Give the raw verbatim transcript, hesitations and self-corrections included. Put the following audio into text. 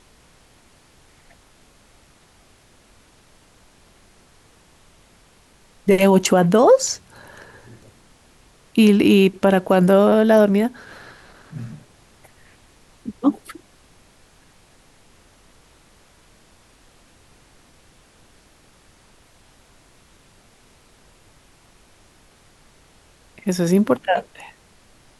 De ocho a dos. ¿Y, y para cuándo la dormida? ¿No? Eso es importante.